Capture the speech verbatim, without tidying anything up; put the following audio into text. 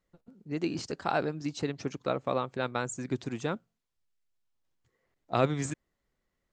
Dedi işte kahvemizi içelim çocuklar falan filan, ben sizi götüreceğim. Abi bizi